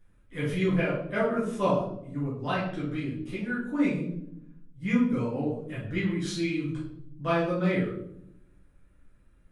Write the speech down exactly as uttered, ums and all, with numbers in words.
If you have ever thought you would like to be a king or queen, you go and be received by the mayor.